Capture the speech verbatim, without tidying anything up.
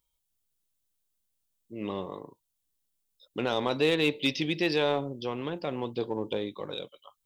না, মানে আমাদের এই পৃথিবীতে যা জন্মায় তার মধ্যে কোনোটাই করা যাবে না।